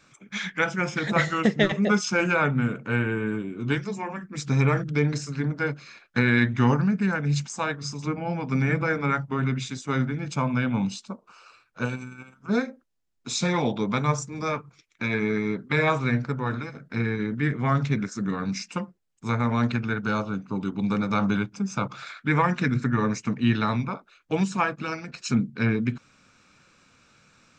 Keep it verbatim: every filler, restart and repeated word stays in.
Gerçekten şeytan görsün diyordum da şey yani e, benim de zoruma gitmişti. Herhangi bir dengesizliğimi de e, görmedi yani hiçbir saygısızlığım olmadı. Neye dayanarak böyle bir şey söylediğini hiç anlayamamıştım. E, ve şey oldu ben aslında e, beyaz renkli böyle e, bir Van kedisi görmüştüm. Zaten Van kedileri beyaz renkli oluyor. Bunda neden belirttiysem. Bir Van kedisi görmüştüm İrlanda. Onu sahiplenmek için e, bir